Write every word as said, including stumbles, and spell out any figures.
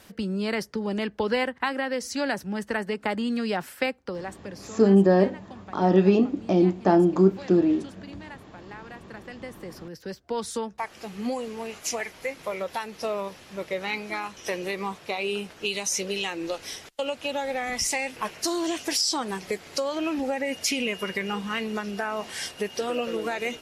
Piñera estuvo en el poder, agradeció las muestras de cariño y afecto de las personas. Sundar, Arvind en Tanguturi. Sus primeras palabras tras el deceso de su esposo. Impacto muy, muy fuerte, por lo tanto, lo que venga tendremos que ahí ir asimilando. Solo quiero agradecer a todas las personas de todos los lugares de Chile, porque nos han mandado de todos los lugares.